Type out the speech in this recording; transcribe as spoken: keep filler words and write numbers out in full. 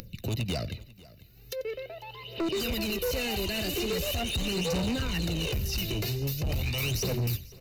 I quotidiani. Prima di iniziare la rassegna stampa dei giornali. Sito www punto